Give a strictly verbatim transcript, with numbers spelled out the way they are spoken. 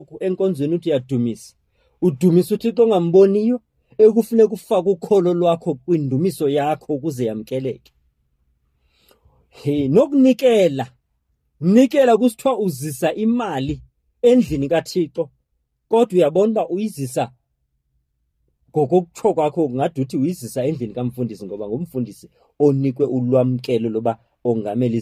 enkonzweni uthi uyadumisa udumisa uThixo ongamboniyo ekufuneka ufake ukholo lwakho kwindumiso yakho ukuze yamkeleke. Hey, nokunikela nikela kusithiwa uzisa imali endlini kaThixo kodwa uyabona ba uyizisa ngokutsho kwakho ngade uthi uyizisa endlini kaMfundisi ngoba ngumfundisi onikwe ulwamkelo loba ongamela